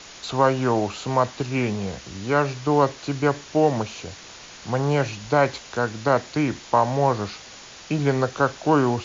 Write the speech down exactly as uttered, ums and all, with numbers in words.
свое усмотрение. Я жду от тебя помощи. Мне ждать, когда ты поможешь, или на какое